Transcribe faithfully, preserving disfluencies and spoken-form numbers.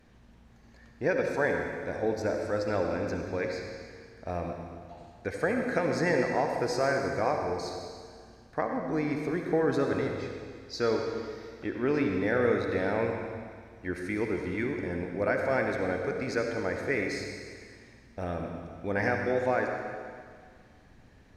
You have a frame that holds that Fresnel lens in place. Um, the frame comes in off the side of the goggles probably three quarters of an inch. So it really narrows down your field of view. And what I find is when I put these up to my face, um, when I have both eyes